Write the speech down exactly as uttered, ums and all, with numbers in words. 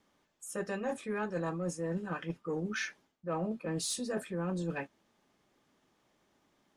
C'est un affluent de la Moselle en rive gauche, donc un sous-affluent du Rhin.